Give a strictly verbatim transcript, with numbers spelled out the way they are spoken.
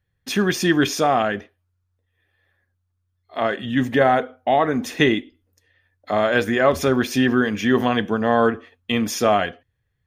Two receiver side, uh, you've got Auden Tate uh, as the outside receiver and Giovanni Bernard inside.